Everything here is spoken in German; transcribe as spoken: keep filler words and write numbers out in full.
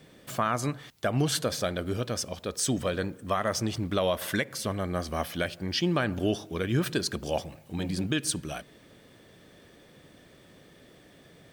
Phasen, da muss das sein, da gehört das auch dazu, weil dann war das nicht ein blauer Fleck, sondern das war vielleicht ein Schienbeinbruch oder die Hüfte ist gebrochen, um in diesem Bild zu bleiben.